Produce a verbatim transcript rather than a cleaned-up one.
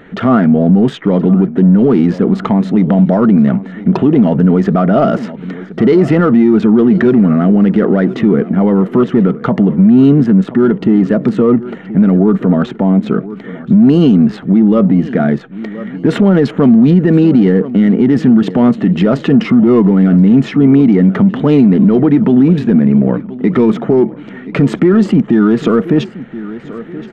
time almost struggled with the noise that was constantly bombarding them, including all the noise about us. Today's interview is a really good one, and I want to get right to it. However, first we have a couple of memes in the spirit of today's episode, and then a word from our sponsor. Memes, we love these guys. This one is from We the Media, and it is in response to Justin Trudeau going on mainstream media and complaining that nobody believes them anymore. It goes, quote, "Conspiracy theorists are officially